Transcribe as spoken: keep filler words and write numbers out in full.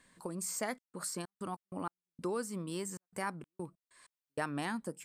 ficou em sete por cento no acumulado de doze meses até abril. E a meta que